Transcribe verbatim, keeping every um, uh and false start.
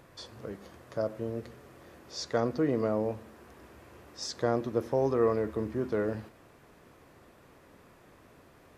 like copying, scan to email, scan to the folder on your computer,